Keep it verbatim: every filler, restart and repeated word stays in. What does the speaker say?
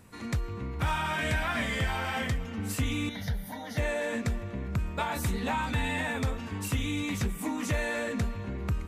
Aïe aïe aïe, si je vous gêne, bah c'est la même. Si je vous gêne,